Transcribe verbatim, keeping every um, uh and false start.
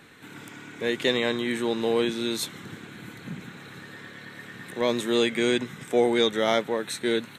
make any unusual noises. Runs really good. Four-wheel drive works good.